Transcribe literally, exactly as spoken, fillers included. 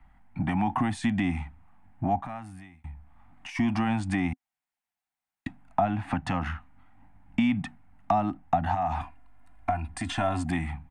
Democracy Day, Workers' Day, Children's Day, Al-Fitr, Eid al-Adha, and Teachers' Day.